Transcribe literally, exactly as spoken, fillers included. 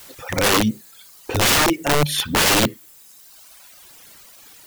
pray, play and sway.